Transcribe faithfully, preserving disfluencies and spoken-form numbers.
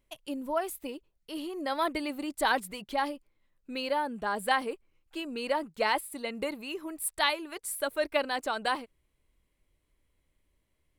Invoice 'ਤੇ ਇਹ ਨਵਾਂ ਡਿਲੀਵਰੀ ਚਾਰਜ ਦੇਖਿਆ ਹੈ। ਮੇਰਾ ਅੰਦਾਜ਼ਾ ਹੈ ਕੀ ਮੇਰਾ ਗੈਸ ਸਿਲੰਡਰ ਵੀ ਹੁਣ ਸਟਾਈਲ ਵਿੱਚ ਸਫ਼ਰ ਕਰਨਾ ਚਾਹੁੰਦਾ ਹੈ!